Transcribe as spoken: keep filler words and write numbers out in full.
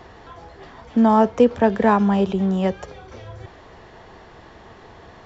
ну а ты программа или нет